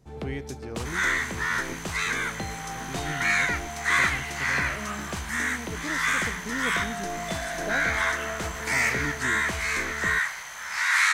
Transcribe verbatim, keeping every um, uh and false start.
Вы это делали? Во-первых, это было, будет, да? А, у людей.